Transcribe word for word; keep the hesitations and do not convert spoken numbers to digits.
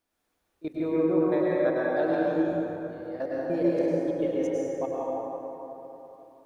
If you look at the L E D, L E D is wow.